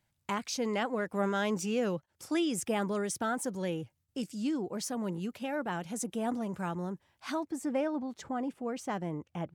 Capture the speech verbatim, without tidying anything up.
Action Network reminds you, please gamble responsibly. If you or someone you care about has a gambling problem, help is available twenty-four seven at